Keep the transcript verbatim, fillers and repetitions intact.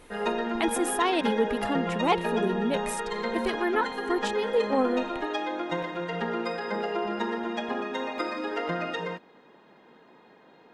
and society would become dreadfully mixed if it were not fortunately ordered.